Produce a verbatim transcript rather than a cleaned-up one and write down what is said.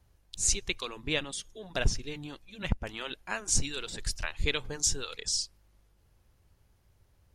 Siete colombianos, un brasileño y un español han sido los extranjeros vencedores.